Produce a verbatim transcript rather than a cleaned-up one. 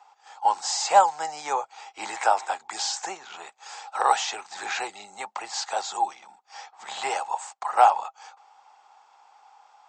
Он сел на нее и летал так бесстыже, росчерк движений непредсказуем, влево, вправо.